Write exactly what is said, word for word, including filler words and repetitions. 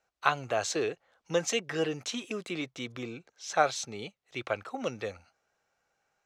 आं दासो मोनसे गोरोन्थि इउटिलिटि बिल चार्जनि रिफान्डखौ मोनदों।